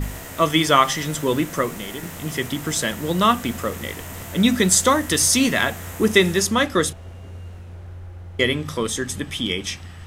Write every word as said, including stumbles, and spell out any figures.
of these oxygens will be protonated and fifty percent will not be protonated. And you can start to see that within this microsphere, getting closer to the pH